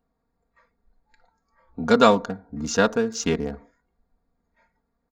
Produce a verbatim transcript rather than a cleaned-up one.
Гадалка, десятая серия.